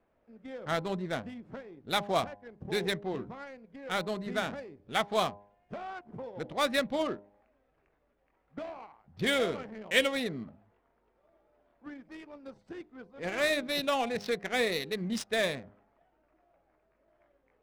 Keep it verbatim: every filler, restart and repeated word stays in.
Un don divin. La foi. Deuxième pôle. Un don divin. La foi. Le troisième pôle. Dieu, Elohim. Révélant les secrets, les mystères.